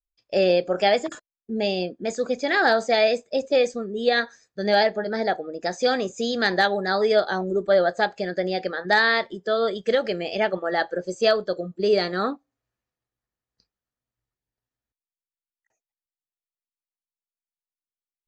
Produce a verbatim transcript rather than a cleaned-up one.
Eh, porque a veces me, me sugestionaba, o sea, es- este es un día donde va a haber problemas de la comunicación y sí, mandaba un audio a un grupo de WhatsApp que no tenía que mandar y todo, y creo que me, era como la profecía autocumplida, ¿no?